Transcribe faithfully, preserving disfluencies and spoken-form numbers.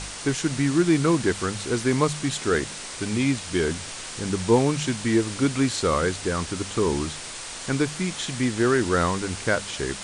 There should be really no difference, as they must be straight, the knees big, and the bone should be of goodly size down to the toes, and the feet should be very round and cat-shaped,